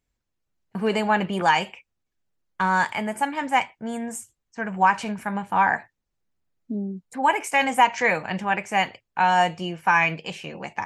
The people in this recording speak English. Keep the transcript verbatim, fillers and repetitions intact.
who they want to be like. Uh, and that sometimes that means sort of watching from afar. Mm. To what extent is that true? And to what extent uh, do you find issue with that